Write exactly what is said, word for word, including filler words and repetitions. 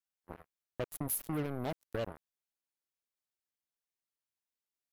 But since feeling much better,